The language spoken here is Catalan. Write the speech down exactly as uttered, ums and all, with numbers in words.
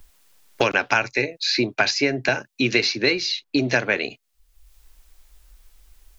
Bonaparte s'impacienta i decideix intervenir.